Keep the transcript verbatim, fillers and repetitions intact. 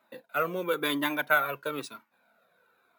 Almuɓe ɓe njangata alkamisa.